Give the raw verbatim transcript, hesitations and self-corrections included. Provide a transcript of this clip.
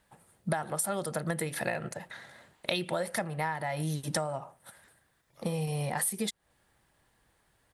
verlo, es algo totalmente diferente. Y podés caminar ahí y todo. Eh, así que